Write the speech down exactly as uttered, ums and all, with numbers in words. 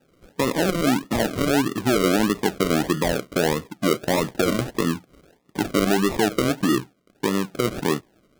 But I, I always hear wonderful things about uh, your podcast, and just wanted to say thank you for it personally.